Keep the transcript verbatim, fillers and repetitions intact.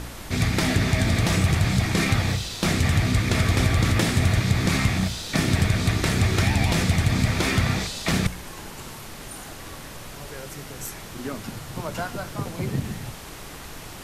Yo. Come on, back, back, on, wait.